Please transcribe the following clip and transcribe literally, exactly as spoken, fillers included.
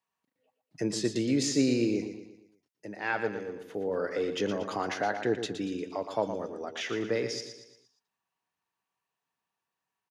And so do you see an avenue for a general contractor to be, I'll call more luxury based?